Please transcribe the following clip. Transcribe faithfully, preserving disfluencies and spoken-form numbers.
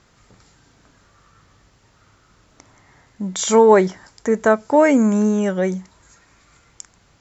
джой ты такой милый